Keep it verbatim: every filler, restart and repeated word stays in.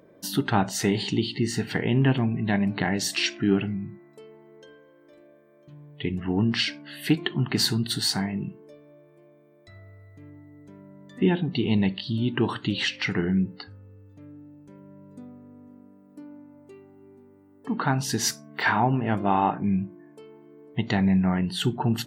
dass du tatsächlich diese Veränderung in deinem Geist spüren. Den Wunsch, fit und gesund zu sein, während die Energie durch dich strömt. Du kannst es kaum erwarten, mit deiner neuen Zukunft